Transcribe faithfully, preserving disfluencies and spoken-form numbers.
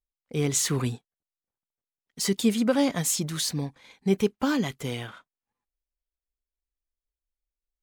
et elle sourit. Ce qui vibrait ainsi doucement n'était pas la terre.